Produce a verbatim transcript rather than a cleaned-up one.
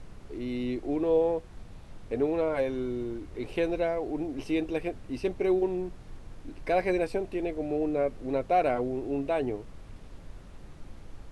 y uno en una el, engendra un, el siguiente, y siempre un, cada generación tiene como una, una tara, un, un daño.